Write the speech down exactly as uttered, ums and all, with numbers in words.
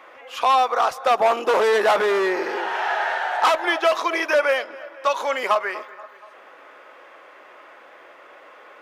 সব রাস্তা বন্ধ হয়ে যাবে। আপনি যখনই দেবেন তখনই হবে।